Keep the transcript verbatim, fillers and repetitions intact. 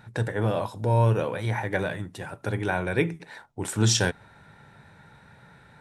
تابعي بقى اخبار او اي حاجه، لا انت حاطه رجل على رجل والفلوس شغاله.